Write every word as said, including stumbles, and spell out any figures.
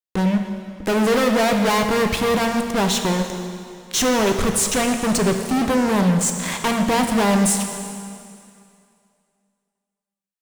Then, the little red wrapper appeared on the threshold. Joy put strength into the feeble limbs, and Beth ran